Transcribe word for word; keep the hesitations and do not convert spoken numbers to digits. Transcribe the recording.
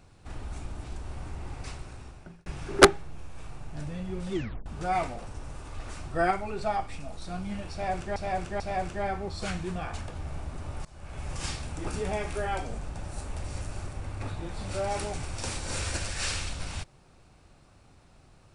And then you'll need gravel. Gravel is optional. Some units have, gra have, gra have gravel, some do not. If you have gravel, get some gravel.